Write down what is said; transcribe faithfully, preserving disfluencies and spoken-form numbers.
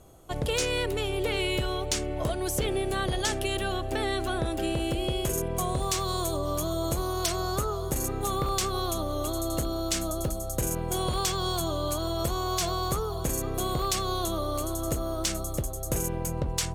के मिले ओनु सीने नाल लाके रो पेवांगी ओ ओ ओ ओ